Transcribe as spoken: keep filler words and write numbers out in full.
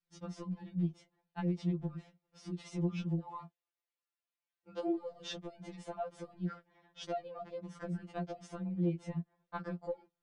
способна любить, а ведь любовь — суть всего живого. Думаю, лучше поинтересоваться у них, что они могли бы сказать о том самом лете, о каком